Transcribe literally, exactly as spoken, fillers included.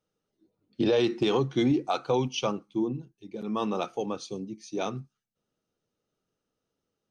Il a été recueilli à Khao Chang Toon, également dans la formation d'Xi'an.